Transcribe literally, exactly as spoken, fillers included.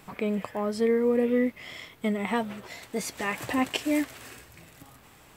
walk-in closet or whatever, and I have this backpack here.